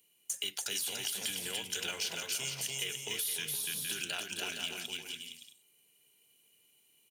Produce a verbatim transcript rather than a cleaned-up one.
est présente l'union de l'Argentine et au sud de la Bolivie.